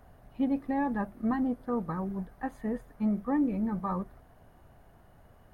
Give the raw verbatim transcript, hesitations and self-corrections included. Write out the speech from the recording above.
He declared that Manitoba would assist in bringing about